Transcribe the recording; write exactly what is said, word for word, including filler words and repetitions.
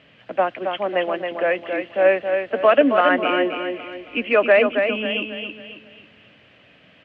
about which one they want to go to. So the bottom line is, if you're going to be